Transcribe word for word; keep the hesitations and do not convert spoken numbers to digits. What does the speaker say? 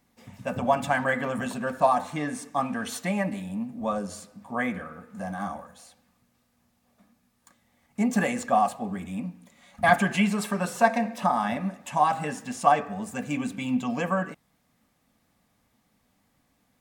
that the one-time regular visitor thought his understanding was greater than ours. In today's gospel reading, after Jesus for the second time taught his disciples that he was being delivered